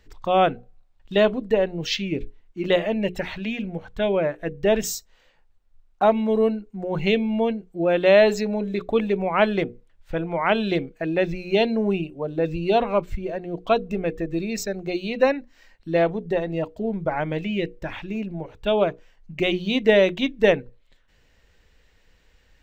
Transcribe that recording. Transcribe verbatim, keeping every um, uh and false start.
قال: لا بد أن نشير إلى أن تحليل محتوى الدرس أمر مهم ولازم لكل معلم، فالمعلم الذي ينوي والذي يرغب في أن يقدم تدريسا جيدا لا بد أن يقوم بعملية تحليل محتوى جيدة جدا.